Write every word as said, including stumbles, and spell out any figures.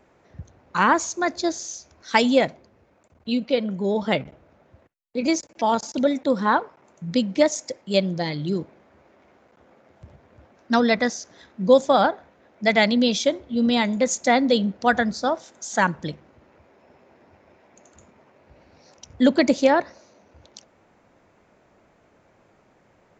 as much as higher you can go ahead, it is possible to have biggest n value. Now let us go for that animation. You may understand the importance of sampling. Look at here.